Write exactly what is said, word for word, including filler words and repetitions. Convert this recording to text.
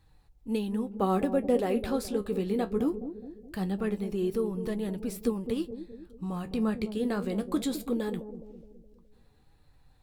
నేను పాడుబడ్డ లైట్ హౌస్లోకి వెళ్ళినప్పుడు, కనబడనిది ఏదో ఉందని అనిపిస్తూ ఉంటే మాటిమాటికి నా వెనక్కు చూసుకున్నాను.